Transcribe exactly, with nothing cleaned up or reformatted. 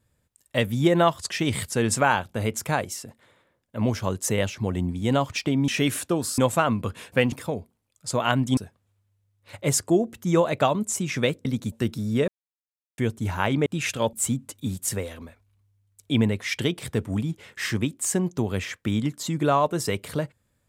Eine Weihnachtsgeschichte soll es werden, hat es geheissen. Du musst halt zuerst mal in Weihnachtsstimmung Schiff aus November, wenn du kommst. So Ende. Es gibt ja eine ganze schwettelige Strategie, für die heimische Zeit einzuwärmen. In einem gestrickten Bulli schwitzend durch einen Spielzeugladen säckeln